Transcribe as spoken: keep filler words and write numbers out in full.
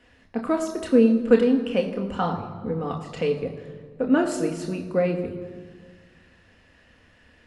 "A cross between pudding, cake and pie," remarked Tavia, "but mostly sweet gravy."